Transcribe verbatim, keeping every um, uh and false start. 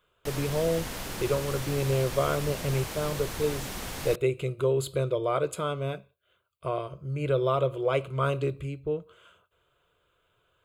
to be home. They don't want to be in their environment, and they found a place that they can go spend a lot of time at, uh, meet a lot of like-minded people.